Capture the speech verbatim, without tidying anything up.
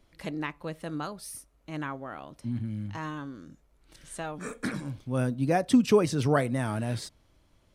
connect with the most in our world. Mm-hmm. Um, so, well, you got two choices right now, and that's